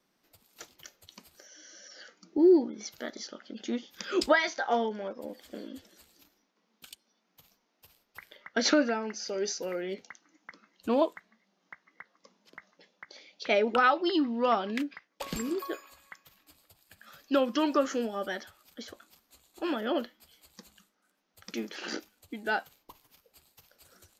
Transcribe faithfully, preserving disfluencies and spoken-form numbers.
Ooh, this bed is looking juicy. Where's the? Oh my god! Mm. I go down so slowly. You know what? Okay, while we run, we need to... no, don't go from our bed. I swear. Oh my god, dude, dude, that.